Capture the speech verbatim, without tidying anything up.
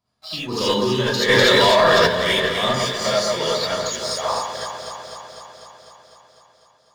He was a lunatic at large and made an unsuccessful attempt to stop.